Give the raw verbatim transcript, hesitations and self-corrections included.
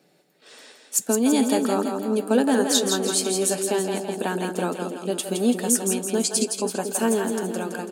Spełnienie tego nie polega na trzymaniu się niezachwianie ubranej drogi, lecz wynika z umiejętności powracania na tę drogę.